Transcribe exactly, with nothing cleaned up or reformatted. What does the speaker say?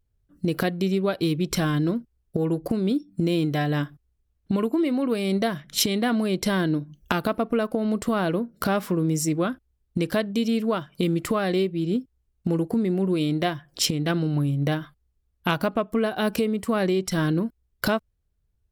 ne kaddirirwa ebitaano, olukumi n'endala. Mu lukumi mu lwenda kyenda mu etaano akapapula k'omutwalo kaafulumizibwa ne kaddirirwa emitwalo ebiri mu lukumi mu lwenda kyenda mu mwenda. Akapapula ak'emitwalo etaano ka